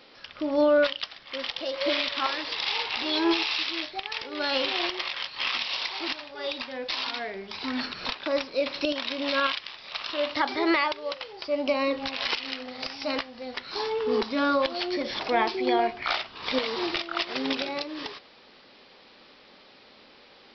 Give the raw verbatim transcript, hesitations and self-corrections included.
who were was taking cars, being like put away their cars, because if they did not stop him, I will send them send them those to scrapyard too, and then